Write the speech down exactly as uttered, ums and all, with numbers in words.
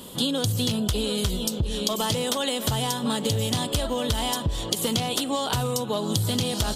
Kino see engage. Over the holy fire, my devil na kego liar. Listen there, evil arrow, but who send it back